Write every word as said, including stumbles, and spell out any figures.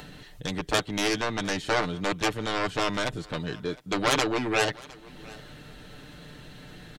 and Kentucky needed them, and they showed them. It's no different than O'Shawn Mathis come here. The, the way that we react